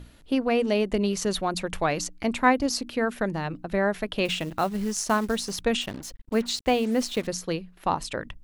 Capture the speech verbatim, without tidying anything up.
He waylaid the nieces once or twice and tried to secure from them a verification of his somber suspicions, which they mischievously fostered.